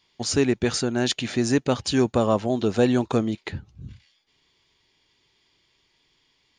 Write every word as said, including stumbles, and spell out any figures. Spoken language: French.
annoncer les personnages qui faisaient partie auparavant de Valiant Comics.